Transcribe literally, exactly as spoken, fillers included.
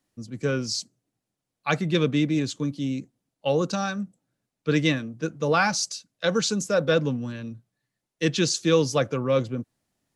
It's because I could give a B B to Squinky all the time. But again, the, the last, ever since that Bedlam win, it just feels like the rug's been